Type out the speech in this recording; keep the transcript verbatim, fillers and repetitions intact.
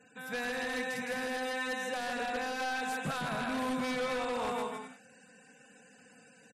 فکر ضربه از پهلو بیفت